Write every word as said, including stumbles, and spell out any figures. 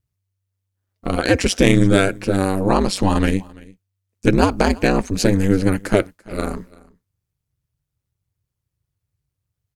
Uh, interesting that uh, Ramaswamy did not back down from saying that he was going to cut uh,